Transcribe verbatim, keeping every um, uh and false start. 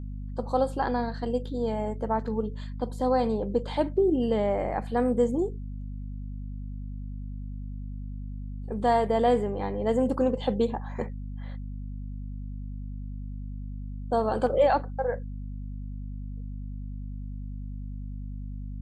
طب خلاص، لا انا هخليكي تبعتهولي. طب ثواني، بتحبي ال- افلام ديزني؟ ده ده لازم، يعني لازم تكوني بتحبيها. طب طب ايه اكتر؟